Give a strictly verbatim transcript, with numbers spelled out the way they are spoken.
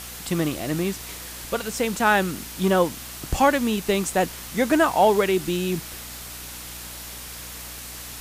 too many enemies. But at the same time, you know, part of me thinks that you're gonna already be